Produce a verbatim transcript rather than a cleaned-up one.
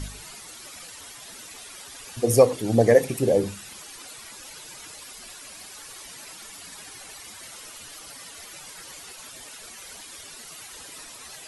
بالظبط، ومجالات كتير قوي.